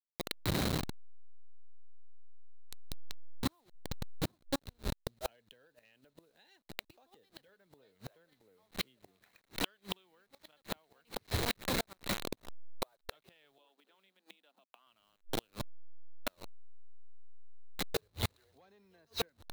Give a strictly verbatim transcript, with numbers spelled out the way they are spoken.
Dirt and a blue. Eh, fuck it. Dirt and blue. Dirt and blue. Easy. Dirt and blue works. That's how it works. Okay, well, we don't even need a Habana on blue. One in uh,